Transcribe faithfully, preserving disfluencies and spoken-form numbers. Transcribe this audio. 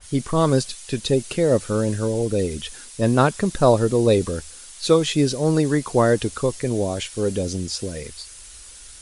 He promised to take care of her in her old age, and not compel her to labor, so she is only required to cook and wash for a dozen slaves.